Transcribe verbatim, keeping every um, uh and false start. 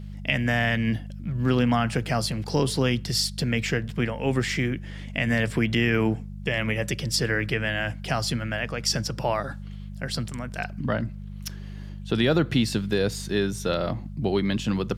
and then really monitor calcium closely to to make sure we don't overshoot. And then if we do, then we'd have to consider giving a calcium mimetic like Sensipar or something like that. Right. So the other piece of this is uh, what we mentioned with the